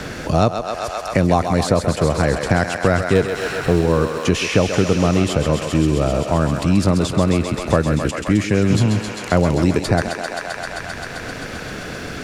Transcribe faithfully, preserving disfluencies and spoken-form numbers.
up and lock myself into a higher tax bracket, or just shelter the money so I don't do uh, R M Ds on this money, required minimum distributions. Mm-hmm. I want to leave it tax